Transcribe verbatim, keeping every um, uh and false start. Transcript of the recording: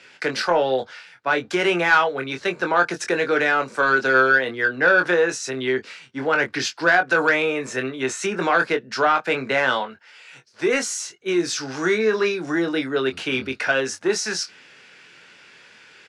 control by getting out when you think the market's going to go down further and you're nervous and you, you want to just grab the reins and you see the market dropping down. This is really, really, really key because this is